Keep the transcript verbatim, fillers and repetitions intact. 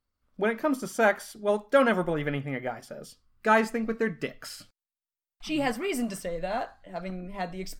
When it comes to sex, well, don't ever believe anything a guy says. Guys think with their dicks. She has reason to say that, having had the ex-